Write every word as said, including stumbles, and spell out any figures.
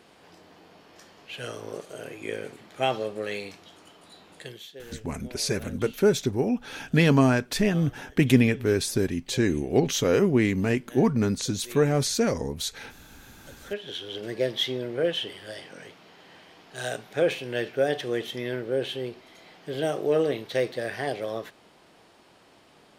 So uh, you're probably considered one to seven. But first of all, Nehemiah ten, beginning at verse thirty-two. Also, we make ordinances for ourselves. Criticism against the university, actually. A person that graduates from the university is not willing to take their hat off.